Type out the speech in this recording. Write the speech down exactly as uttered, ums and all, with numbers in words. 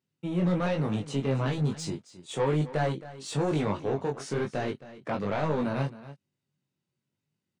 家の前の道で毎日、勝利隊、勝利を報告する隊がドラを鳴ら